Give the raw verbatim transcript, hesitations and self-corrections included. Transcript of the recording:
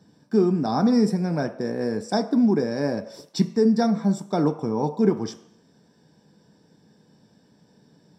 그 라면이 생각날 때 쌀뜨 물에 집된장 한 숟갈 넣고요 끓여 보십시오.